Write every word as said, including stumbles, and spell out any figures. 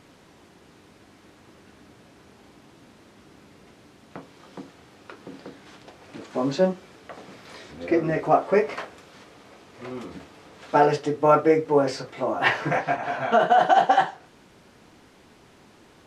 Thomson. It's getting there quite quick. Mm. Ballasted by Big Boy Supply.